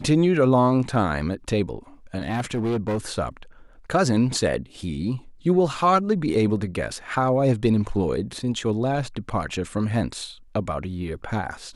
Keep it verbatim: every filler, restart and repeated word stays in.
continued a long time at table, and after we had both supped, "Cousin," said he, "you will hardly be able to guess how I have been employed since your last departure from hence, about a year past.